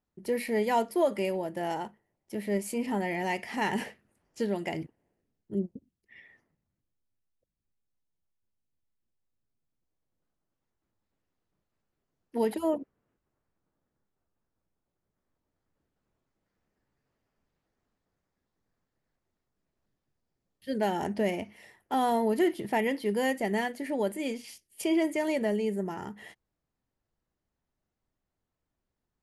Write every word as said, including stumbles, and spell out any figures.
就是要做给我的就是欣赏的人来看，这种感觉。嗯。我就是的，对，嗯，我就举，反正举个简单，就是我自己是亲身经历的例子嘛。